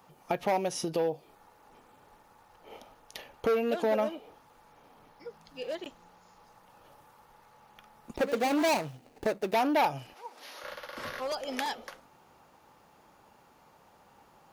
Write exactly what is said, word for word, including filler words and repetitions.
I promise the door. Put it in the oh, corner. Get ready. Put Get the gun down. Put the gun down. I'll let you know.